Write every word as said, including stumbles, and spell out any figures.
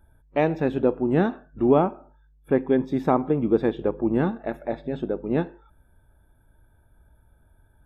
N saya sudah punya, dua, frekuensi sampling juga saya sudah punya, F S-nya sudah punya.